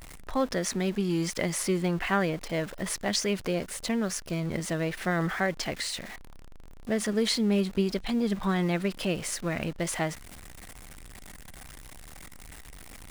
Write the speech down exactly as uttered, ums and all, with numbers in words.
Poultice may be used as soothing palliative, especially if the external skin is of a firm, hard texture. Resolution may be dependent upon in every case where A B U S has